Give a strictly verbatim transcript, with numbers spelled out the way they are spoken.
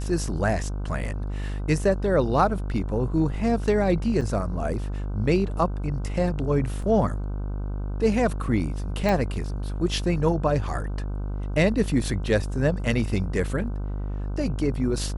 This last plan is that there are a lot of people who have their ideas on life made up in tabloid form. They have creeds and catechisms which they know by heart, and if you suggest to them anything different, they give you a